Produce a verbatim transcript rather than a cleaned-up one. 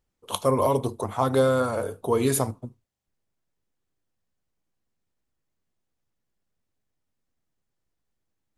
تختار الارض تكون حاجه كويسه.